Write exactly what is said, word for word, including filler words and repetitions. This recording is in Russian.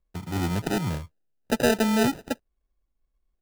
Довольно трудно.